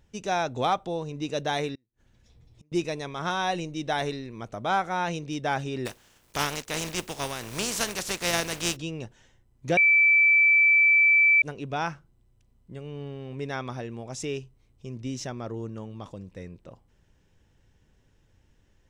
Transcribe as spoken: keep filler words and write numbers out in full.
hindi ka gwapo, hindi ka dahil hindi ka niya mahal, hindi dahil mataba ka, hindi dahil pangit ka, hindi po kawan. Minsan kasi kaya nagiging ng iba yung minamahal mo kasi hindi siya marunong makontento.